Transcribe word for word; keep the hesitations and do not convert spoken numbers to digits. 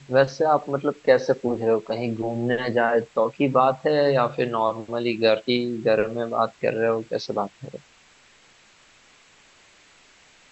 वैसे आप मतलब कैसे पूछ रहे हो, कहीं घूमने जाए तो की बात है या फिर नॉर्मली घर की घर में बात कर रहे हो, कैसे बात कर रहे